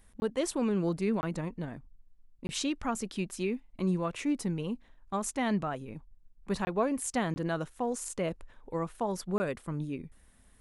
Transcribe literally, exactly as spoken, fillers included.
What this woman will do, I don't know. If she prosecutes you, and you are true to me, I'll stand by you. But I won't stand another false step or a false word from you.